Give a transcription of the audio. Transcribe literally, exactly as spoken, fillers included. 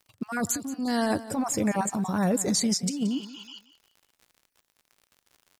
Maar toen uh, kwam het inderdaad allemaal uit. En sindsdien